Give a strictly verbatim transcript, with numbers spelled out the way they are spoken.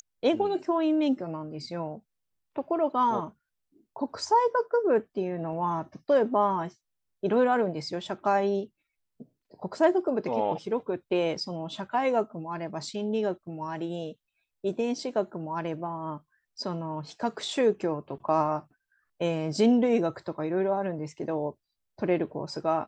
英語の教員免許なんですよ。ところが国際学部っていうのは例えばいろいろあるんですよ。社会国際学部って結構広くて、その社会学もあれば心理学もあり、遺伝子学もあれば、その比較宗教とか、えー、人類学とかいろいろあるんですけど、取れるコースが